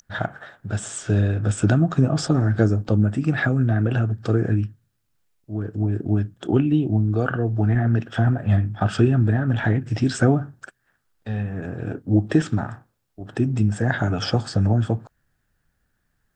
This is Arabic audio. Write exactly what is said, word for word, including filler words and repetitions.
ح- بس بس ده ممكن يأثر على كذا. طب ما تيجي نحاول نعملها بالطريقة دي، و و وتقول لي ونجرب ونعمل، فاهمة؟ يعني حرفيا بنعمل حاجات كتير سوا. آه وبتسمع وبتدي مساحة للشخص ان هو يفكر.